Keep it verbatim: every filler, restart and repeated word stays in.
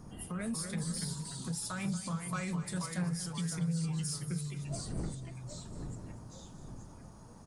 For instance, the sign for five just as easily means fifty.